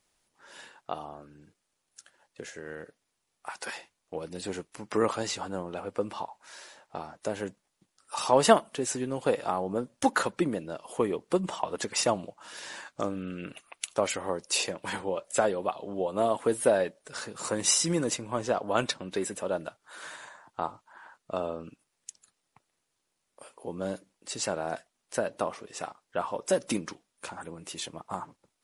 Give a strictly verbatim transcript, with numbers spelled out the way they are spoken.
嗯，就是啊，对我呢就是不不是很喜欢那种来回奔跑啊，但是好像这次运动会啊，我们不可避免的会有奔跑的这个项目，嗯。到时候请为我加油吧，我呢会在很很惜命的情况下完成这一次挑战的，啊，呃，我们接下来再倒数一下，然后再定住，看看这个问题是什么啊。